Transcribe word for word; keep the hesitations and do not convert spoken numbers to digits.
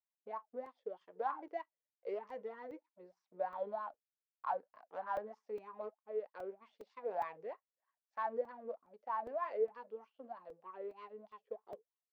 yaklaşıyor. Ben bir de ya denedik biz. Ben ona bana nasıl yağmurları öyle şişe verdi. Sen de hani bir tane var ya dursun hani. Bana gelince çok